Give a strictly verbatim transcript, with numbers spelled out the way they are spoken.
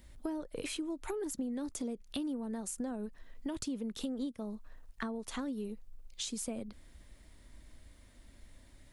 Well, if you will promise me not to let anyone else know, not even King Eagle, I will tell you, she said.